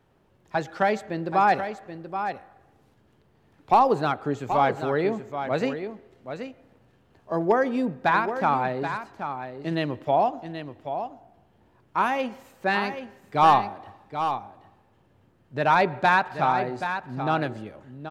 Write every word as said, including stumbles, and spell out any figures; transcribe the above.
Has Christ been divided? Has Christ been divided? Paul was not crucified was for not you, crucified was, for he? You. was he? Or were you baptized, were you baptized in the name of Paul? In the name of Paul? I thank I God, thank God that I baptized, that I baptized none of you.